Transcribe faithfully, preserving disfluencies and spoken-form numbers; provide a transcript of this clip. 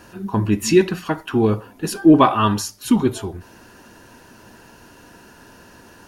komplizierte Fraktur des Oberarms zugezogen.